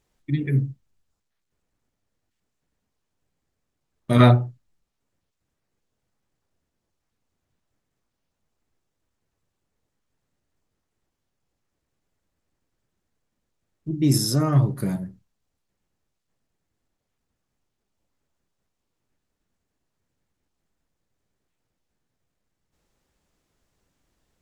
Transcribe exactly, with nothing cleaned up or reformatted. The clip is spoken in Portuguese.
Ah, que bizarro, cara.